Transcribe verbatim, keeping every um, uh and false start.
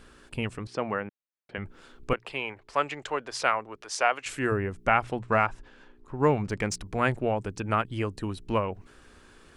came from somewhere in him, but Cain, plunging toward the sound with the savage fury of baffled wrath, caromed against a blank wall that did not yield to his blow.